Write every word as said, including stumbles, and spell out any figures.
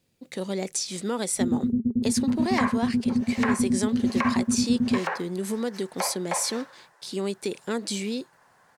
que relativement récemment. Est-ce qu'on pourrait avoir quelques exemples de pratiques, de nouveaux modes de consommation qui ont été induits